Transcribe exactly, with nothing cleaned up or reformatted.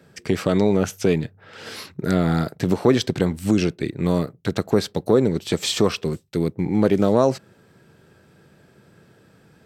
кайфанул на сцене. Ты выходишь, ты прям выжатый, но ты такой спокойный, вот у тебя все, что ты вот мариновал,